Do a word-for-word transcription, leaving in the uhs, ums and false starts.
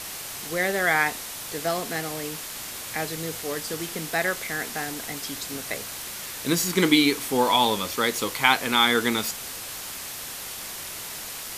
where they're at developmentally as we move forward so we can better parent them and teach them the faith. And this is going to be for all of us, right? So Kat and I are going to